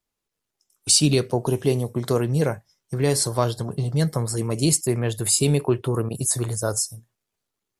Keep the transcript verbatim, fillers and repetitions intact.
Усилия по укреплению культуры мира являются важным элементом взаимодействия между всеми культурами и цивилизациями.